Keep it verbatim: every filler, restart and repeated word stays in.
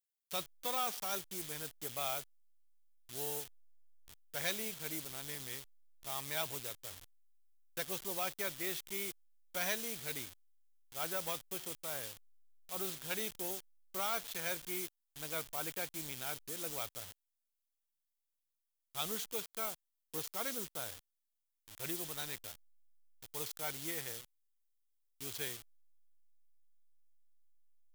सत्रह साल की मेहनत के बाद वो पहली घड़ी बनाने में कामयाब हो जाता है। चेकोस्लोवाकिया देश की पहली घड़ी, राजा बहुत खुश होता है और उस घड़ी को प्राग शहर की नगर पालिका की मीनार पे लगवाता है। हानुश को इसका पुरस्कार ही मिलता है घड़ी को बनाने का। तो पुरस्कार ये है कि उसे